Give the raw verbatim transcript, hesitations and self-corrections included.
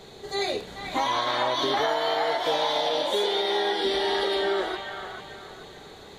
Three. Happy birthday to you.